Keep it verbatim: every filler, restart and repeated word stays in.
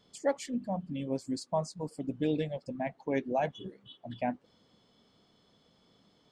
The construction company was responsible for the building of the McQuaid Library on campus.